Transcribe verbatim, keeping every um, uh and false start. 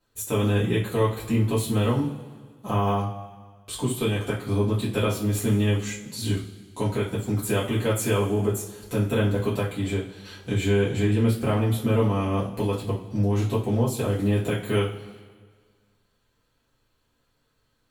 Stavené je krok týmto smerom a skús to nejak tak zhodnotiť teraz, myslím, nie už že konkrétne funkcie aplikácie, ale vôbec ten trend ako taký, že, že, že ideme správnym smerom a podľa teba môže to pomôcť, a ak nie, tak